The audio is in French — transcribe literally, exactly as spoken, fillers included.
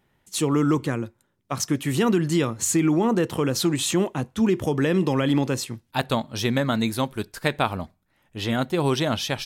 sur le local. Parce que tu viens de le dire, c'est loin d'être la solution à tous les problèmes dans l'alimentation. Attends, j'ai même un exemple très parlant. J'ai interrogé un chercheur